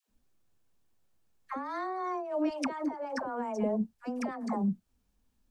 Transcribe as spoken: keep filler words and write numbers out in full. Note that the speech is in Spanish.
Ay, me encanta el caballo, me encantan.